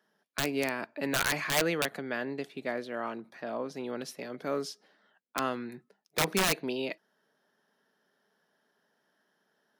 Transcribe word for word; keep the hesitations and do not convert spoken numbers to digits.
I, yeah, and I highly recommend if you guys are on pills and you want to stay on pills, um, don't be like me.